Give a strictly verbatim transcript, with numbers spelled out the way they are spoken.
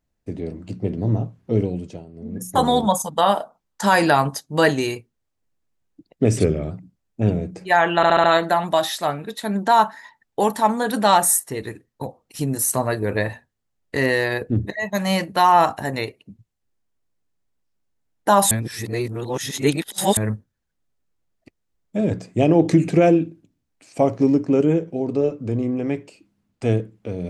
hissediyorum. Gitmedim ama öyle olacağını Hindistan umuyorum. olmasa da Tayland, Bali Mesela evet. yerlerden başlangıç. Hani daha ortamları daha steril o Hindistan'a göre. Ee, Hı. Ve hani daha hani daha Evet, yani o kültürel farklılıkları orada deneyimlemek de